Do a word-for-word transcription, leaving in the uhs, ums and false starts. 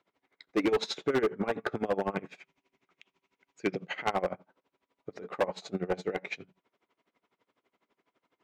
that your spirit might come alive through the power of the cross and the resurrection.